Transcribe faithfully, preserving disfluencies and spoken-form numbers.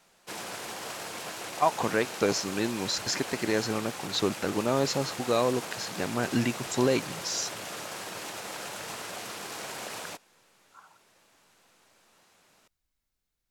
Ah, correcto, esos mismos. Es que te quería hacer una consulta. ¿Alguna vez has jugado lo que se llama League of Legends?